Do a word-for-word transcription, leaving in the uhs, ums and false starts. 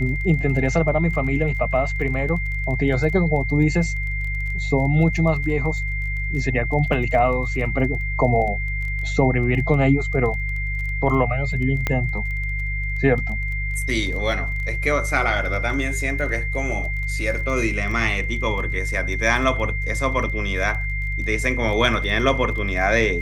intentaría salvar a mi familia, a mis papás primero, aunque yo sé que, como tú dices, son mucho más viejos y sería complicado siempre como sobrevivir con ellos, pero por lo menos sería el intento, ¿cierto? Sí, bueno, es que, o sea, la verdad también siento que es como cierto dilema ético, porque si a ti te dan la opor- esa oportunidad y te dicen como, bueno, tienes la oportunidad de,